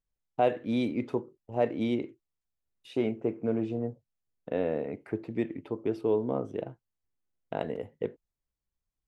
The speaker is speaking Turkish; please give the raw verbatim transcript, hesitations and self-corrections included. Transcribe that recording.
Her iyi ütop her iyi şeyin teknolojinin e, kötü bir ütopyası olmaz ya. Yani hep